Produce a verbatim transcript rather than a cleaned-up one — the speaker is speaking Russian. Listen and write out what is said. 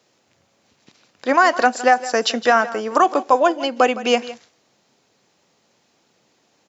Прямая трансляция чемпионата Европы по вольной борьбе.